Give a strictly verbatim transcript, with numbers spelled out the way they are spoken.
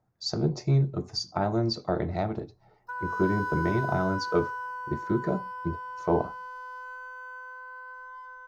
Seventeen of the islands are inhabited, including the main islands of Lifuka and Foa.